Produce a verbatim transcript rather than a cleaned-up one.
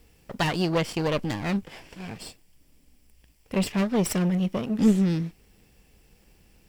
that you wish you would have known? Gosh. There's probably so many things. Mm-hmm.